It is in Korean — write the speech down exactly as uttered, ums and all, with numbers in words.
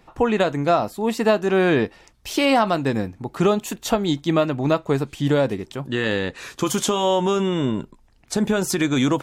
폴리라든가 소시다드를 피해야만 되는 뭐 그런 추첨이 있기만을 모나코에서 빌어야 되겠죠. 예, 조 추첨은 챔피언스리그 유로파